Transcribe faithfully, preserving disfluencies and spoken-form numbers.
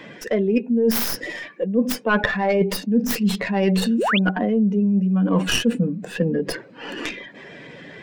Erlebnis, Nutzbarkeit, Nützlichkeit von allen Dingen, die man auf Schiffen findet.